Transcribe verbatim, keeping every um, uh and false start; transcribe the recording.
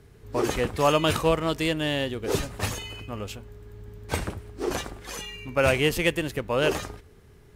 Porque tú a lo mejor no tienes... Yo qué sé. No lo sé. Pero aquí sí que tienes que poder.